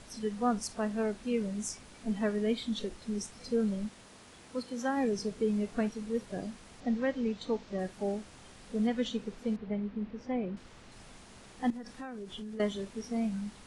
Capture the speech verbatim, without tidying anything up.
that at once by her appearance and her relationship to Mister Tilney was desirous of being acquainted with her, and readily talked therefore whenever she could think of anything to say, and had courage and leisure for saying it.